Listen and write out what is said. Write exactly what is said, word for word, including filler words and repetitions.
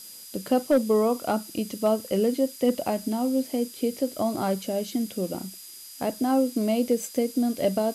The couple broke up. It was alleged that Aytnauruz had cheated on Ayça Ayşin Turan. Aytnauruz made a statement about